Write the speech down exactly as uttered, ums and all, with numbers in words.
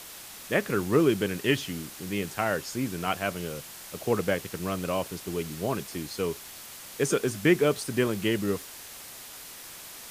that could have really been an issue in the entire season, not having a, a quarterback that can run that offense the way you wanted to. So it's a, it's big ups to Dillon Gabriel